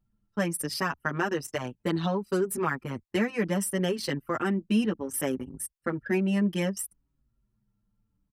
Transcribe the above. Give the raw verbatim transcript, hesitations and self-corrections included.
place to shop for Mother's Day than Whole Foods Market. They're your destination for unbeatable savings, from premium gifts